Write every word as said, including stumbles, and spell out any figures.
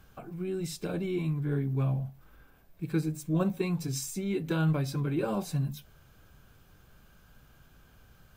not really studying very well, because it's one thing to see it done by somebody else, and it's